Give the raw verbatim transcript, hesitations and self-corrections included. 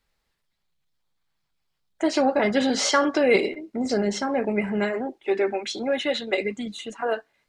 但是我感觉就是相对，你只能相对公平，很难绝对公平，因为确实每个地区它的